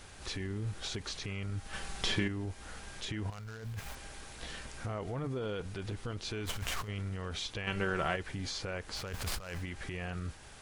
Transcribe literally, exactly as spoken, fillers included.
two, sixteen, two, two hundred. Uh, one of the, the differences between your standard I P sec site-to-site V P N